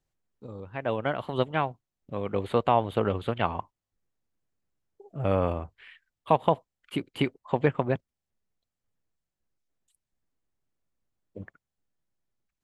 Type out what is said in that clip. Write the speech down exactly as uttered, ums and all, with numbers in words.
Ừ, hai đầu nó lại không giống nhau. Ừ, đầu số to, một số đầu số nhỏ. Ờ, không không, chịu chịu, không biết không biết.